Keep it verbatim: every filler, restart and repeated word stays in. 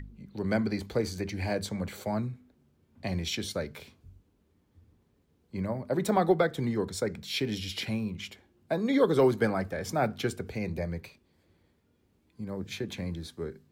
remember these places that you had so much fun. And it's just like, you know, every time I go back to New York, it's like shit has just changed. And New York has always been like that. It's not just the pandemic. You know, shit changes, but